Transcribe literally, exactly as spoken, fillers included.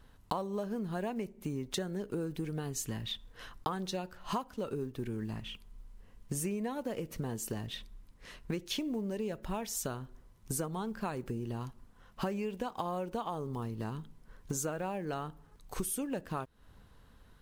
Allah'ın haram ettiği canı öldürmezler. Ancak hakla öldürürler. Zina da etmezler. Ve kim bunları yaparsa zaman kaybıyla, hayırda ağırda almayla, zararla, kusurla kar